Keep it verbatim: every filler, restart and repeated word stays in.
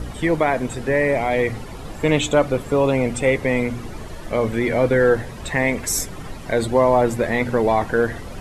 Keelbat, and today I finished up the fielding and taping of the other tanks as well as the anchor locker.